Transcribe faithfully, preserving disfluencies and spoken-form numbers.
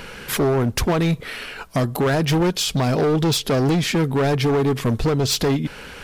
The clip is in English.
four and twenty are graduates. My oldest, Alicia, graduated from Plymouth State